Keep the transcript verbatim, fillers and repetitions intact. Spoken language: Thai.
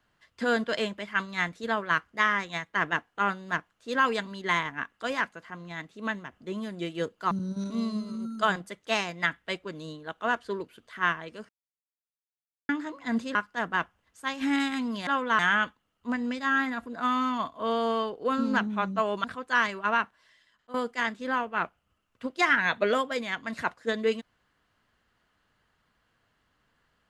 เทิร์นตัวเองไปทำงานที่เรารักได้ไงแต่แบบตอนแบบที่เรายังมีแรงอ่ะก็อยากจะทำงานที่มันแบบได้เงินเยอะๆก่อนอือืมก่อนมจะแก่หนักไปกว่านี้แล้วก็แบบสรุปสุดท้ายก็คือนั่งทำงานที่รักแต่แบบไส้แห้งเงี้ยเราละมันไม่ได้นะคุณอ้อเอออ้วนอืแบบพอโตมามเข้าใจว่าแบบเออการที่เราแบบทุกอย่างอ่ะบนโลกใบเนี้ยมันขับเคลื่อนด้วย